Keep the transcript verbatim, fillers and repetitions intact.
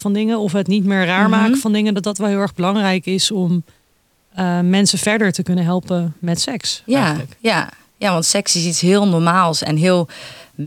van dingen of het niet meer raar maken mm-hmm. van dingen, dat dat wel heel erg belangrijk is om uh, mensen verder te kunnen helpen met seks. Ja, ja, ja, want seks is iets heel normaals en heel